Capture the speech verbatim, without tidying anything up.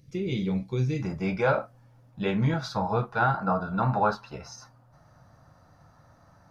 Ayant causé des dégâts, les murs sont repeints dans de nombreuses pièces.